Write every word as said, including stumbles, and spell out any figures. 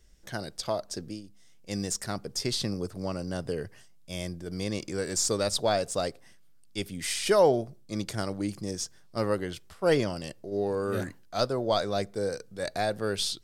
kind of taught to be in this competition with one another. And the minute, so that's why it's like, if you show any kind of weakness, motherfuckers prey on it, or yeah. otherwise, like the, the adverse